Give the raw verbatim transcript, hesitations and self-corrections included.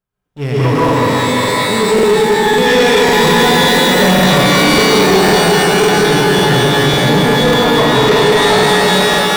예.